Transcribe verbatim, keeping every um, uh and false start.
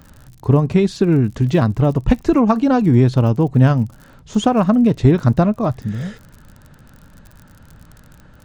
그런 케이스를 들지 않더라도 팩트를 확인하기 위해서라도 그냥 수사를 하는 게 제일 간단할 것 같은데.